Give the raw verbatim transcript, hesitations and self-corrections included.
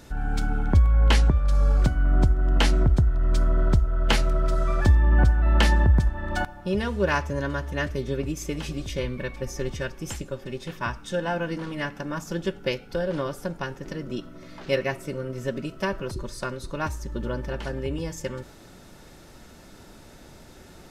Inaugurata nella mattinata di giovedì sedici dicembre presso il liceo artistico Felice Faccio l'aula rinominata Mastro Geppetto e la nuova stampante tre D. I ragazzi con disabilità che lo scorso anno scolastico durante la pandemia si erano